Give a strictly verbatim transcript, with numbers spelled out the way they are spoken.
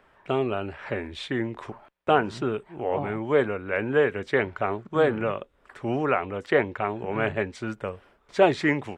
当然很辛苦，但是我们为了人类的健康，为了土壤的健康，我们很值得。再辛苦